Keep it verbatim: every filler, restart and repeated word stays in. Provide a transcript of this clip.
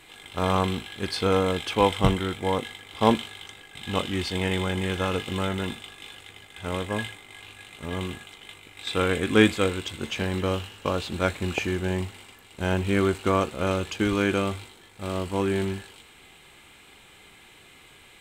Um, it's a twelve hundred watt pump, not using anywhere near that at the moment, however. Um, so it leads over to the chamber via some vacuum tubing, and here we've got a two litre uh, volume